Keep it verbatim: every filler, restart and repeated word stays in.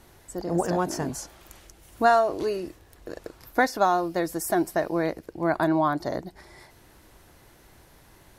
So it is in, in what sense? Well, we first of all, there's the sense that we're we're unwanted.